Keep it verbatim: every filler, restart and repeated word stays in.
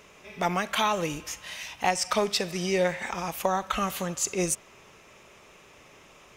by my colleagues as Coach of the Year uh, for our conference is